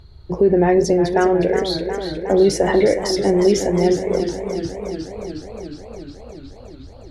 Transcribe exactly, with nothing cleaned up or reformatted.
include the magazine's founders, Elisa Hendricks and Lisa Manford.